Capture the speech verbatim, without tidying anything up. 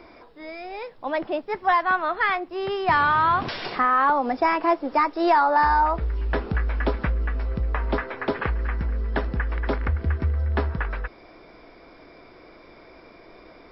我们请师傅来帮我们换机油。好，我们现在开始加机油喽。